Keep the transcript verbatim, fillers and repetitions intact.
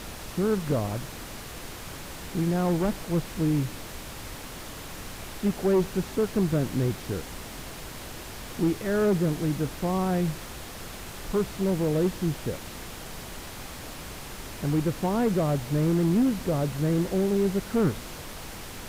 serve God, we now recklessly seek ways to circumvent nature. We arrogantly defy personal relationships. And we defy God's name and use God's name only as a curse.